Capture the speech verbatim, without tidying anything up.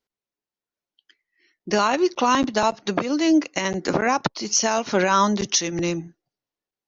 The ivy climbed up the building and wrapped itself around the chimney.